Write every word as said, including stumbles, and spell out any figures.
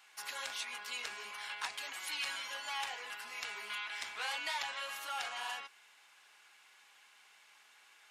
Country dearly, I can feel the letter clearly, but I never thought I'd